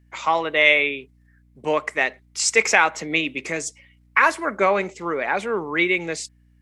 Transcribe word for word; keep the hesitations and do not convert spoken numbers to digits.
holiday book that sticks out to me, because as we're going through it, as we're reading this